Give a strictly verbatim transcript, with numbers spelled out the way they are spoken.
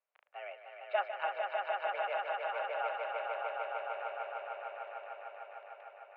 There is. Just as